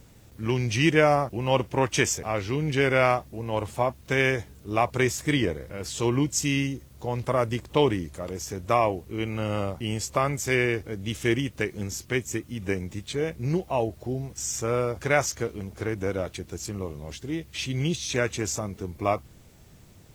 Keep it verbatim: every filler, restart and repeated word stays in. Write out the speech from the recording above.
lungirea unor procese, ajungerea unor fapte la prescriere, soluții contradictorii care se dau în instanțe diferite, în spețe identice, nu au cum să crească încrederea cetățenilor noștri și nici ceea ce s-a întâmplat